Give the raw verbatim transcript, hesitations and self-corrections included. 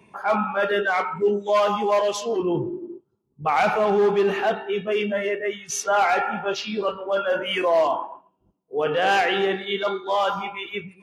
محمدا عبد الله ورسوله بعثه بالحق بين يدي الساعة بشيرا ونذيرا وداعيا إلى الله بإذنه